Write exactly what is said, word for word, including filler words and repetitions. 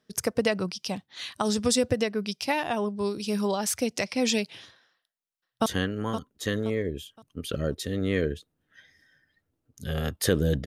ľudská pedagogika. Ale že Božia pedagogika alebo jeho láska je taká, že ten, mo- ten years, I'm sorry, ten years uh, to the